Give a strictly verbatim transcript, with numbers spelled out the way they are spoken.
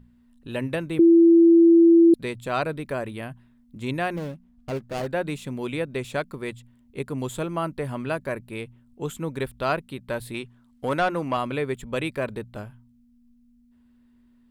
London ਦੀ ਦੇ ਚਾਰ ਅਧਿਕਾਰੀਆਂ, ਜਿਨ੍ਹਾਂ ਨੇ ਅਲ ਕਾਇਦਾ ਦੀ ਸ਼ਮੂਲੀਅਤ ਦੇ ਸ਼ੱਕ ਵਿੱਚ ਇੱਕ ਮੁਸਲਮਾਨ 'ਤੇ ਹਮਲਾ ਕਰਕੇ ਉਸ ਨੂੰ ਗ੍ਰਿਫਤਾਰ ਕੀਤਾ ਸੀ, ਉਨ੍ਹਾਂ ਨੂੰ ਮਾਮਲੇ ਵਿੱਚ ਬਰੀ ਕਰ ਦਿੱਤਾ।